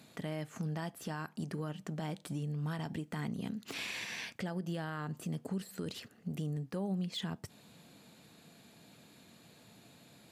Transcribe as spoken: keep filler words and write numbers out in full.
între Fundația Edward Bett din Marea Britanie. Claudia ține cursuri din două mii șapte